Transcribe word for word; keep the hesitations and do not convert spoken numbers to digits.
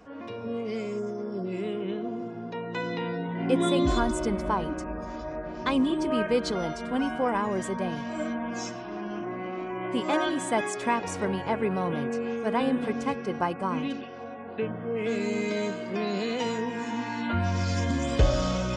It's a constant fight. I need to be vigilant twenty-four hours a day. The enemy sets traps for me every moment, but I am protected by God.